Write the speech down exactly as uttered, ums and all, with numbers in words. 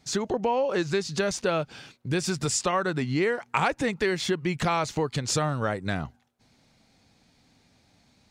Super Bowl? Is this just a, this is the start of the year? I think there should be cause for concern right now.